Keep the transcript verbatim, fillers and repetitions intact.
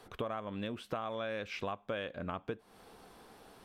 ktorá vám neustále šlape na pet